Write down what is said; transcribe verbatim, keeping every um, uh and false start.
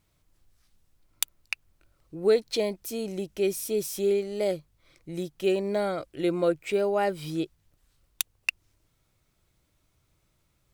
Wecenti like siesiele like na le motué wa vie.